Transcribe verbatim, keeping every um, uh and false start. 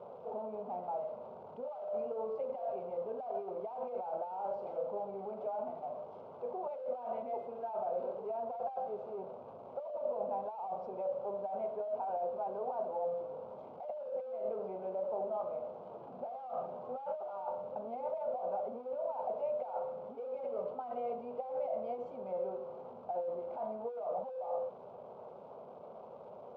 ခုံယူနိုင်ပါတယ်တို့ကဒီလိုစိတ်ဓာတ်တွေနဲ့လွတ်လပ်ရေးကိုရခဲ့ပါလားဆိုတော့ခုံယူဝင်ကြွားနိုင်တယ်တခုပဲဒီမှာအနေနဲ့စဉ်းစားပါလေဉာဏ်သာတာပစ္စည်းတော့ပုံနိုင်လောက်အောင်ဆိုတဲ့ပုံစံနဲ့ပြောထားတယ်ဒီမှာလုံးဝသဘောမတူဘူးအဲ့လိုစိတ်နဲ့လုပ်နေလို့လည်းပုံတော့မယ်ဒါတော့ဒီမှာကအမြဲပဲပေါ့နော်အရင်ကအတိတ်ကရေးခဲ့လို့မှန်တယ်ဒီတိုင်းပဲအမြဲရှိမယ်လို့အဲဒီခံယူလို့တော့မဟုတ်ပါဘူး